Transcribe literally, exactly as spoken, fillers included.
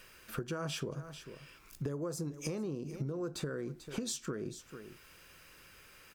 for Joshua. There wasn't any military history